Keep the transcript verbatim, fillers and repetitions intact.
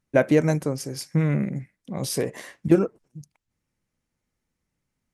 La pierna entonces, hmm, no sé. Yo, lo-